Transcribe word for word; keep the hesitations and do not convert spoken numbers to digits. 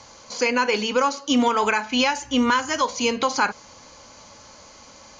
docena de libros y monografías y más de doscientos artículos.